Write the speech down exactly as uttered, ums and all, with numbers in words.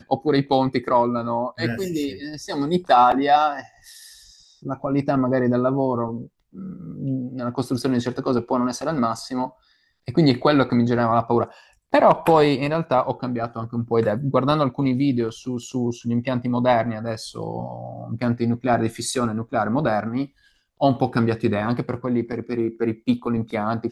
oppure i ponti crollano, e eh, quindi sì. siamo in Italia, la qualità magari del lavoro, nella costruzione di certe cose può non essere al massimo, e quindi è quello che mi generava la paura. Però poi in realtà ho cambiato anche un po' idea. Guardando alcuni video su, su, sugli impianti moderni adesso, impianti nucleari di fissione nucleare moderni, ho un po' cambiato idea, anche per quelli per, per, i, per i piccoli impianti,